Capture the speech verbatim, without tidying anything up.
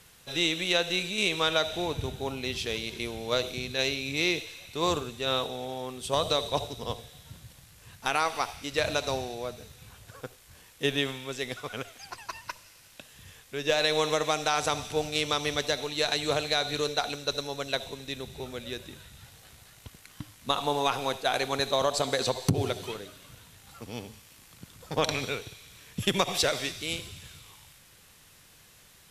Alladzi biyadihi malakutu kulli syai'in wa ilaihi turja'un. Shadaqallah. Arafah ija'la tawad. Ini mesti ngamal. Lu jarang mon berpanda sampung imam maca qul ya ayyuhal kafirun ta'lam tatamu lakum dinukum waliyati. Mak mau mawah ngocak monitorot sampai sepuluh lagu ring. Imam Syafi'i